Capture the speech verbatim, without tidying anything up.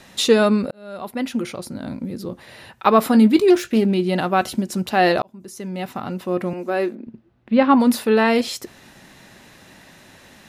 Schirm äh, auf Menschen geschossen irgendwie so. Aber von den Videospielmedien erwarte ich mir zum Teil auch ein bisschen mehr Verantwortung, weil wir haben uns vielleicht